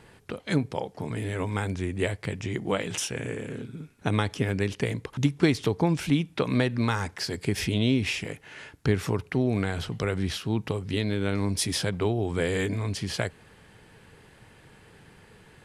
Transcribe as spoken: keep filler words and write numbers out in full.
È un po' come nei romanzi di acca gi Wells, eh, La macchina del tempo. Di questo conflitto Mad Max, che finisce, per fortuna sopravvissuto, viene da non si sa dove, non si sa